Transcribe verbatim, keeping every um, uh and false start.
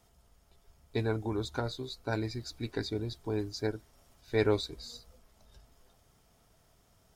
En algunos casos tales explicaciones pueden ser feroces.